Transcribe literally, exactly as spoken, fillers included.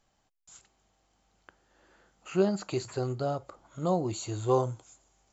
женский стендап новый сезон